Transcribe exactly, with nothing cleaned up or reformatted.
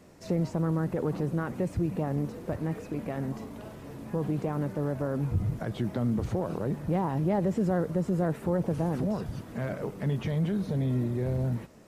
Exchange Summer Market, which is not this weekend, but next weekend, we'll be down at the river. As you've done before, right? Yeah, yeah. This is our this is our fourth event. Fourth. Uh, any changes? Any? Uh...